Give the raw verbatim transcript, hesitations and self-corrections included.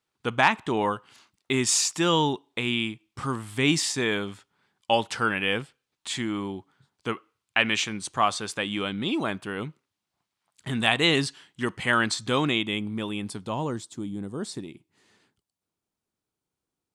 The backdoor is still a pervasive alternative to the admissions process that you and me went through. And that is your parents donating millions of dollars to a university.